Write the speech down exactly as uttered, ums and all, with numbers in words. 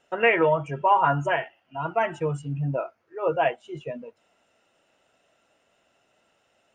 内容只包含在南半球形成的热带气旋的